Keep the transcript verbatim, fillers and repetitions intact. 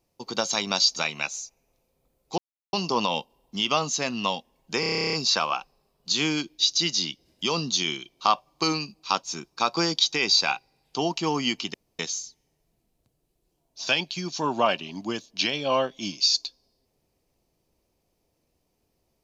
くださいましざいます。今度のにばん線の電車はじゅうしちじよんじゅうはっぷん発各駅停車東京行きです。Thank you for riding with ジェイアール East.